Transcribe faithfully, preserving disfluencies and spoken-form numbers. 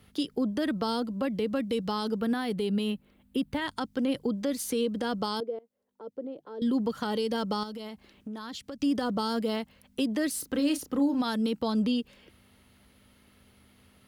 कि उद्धर बाग बड्डे बड्डे बाग बनाए दे में इत्थै अपने उद्धर सेब दा बाग ऐ, अपने आलू बखारे दा बाग ऐ, नाशपती दा बाग ऐ, इद्धर स्प्रे स्प्रू मारने पौंदी।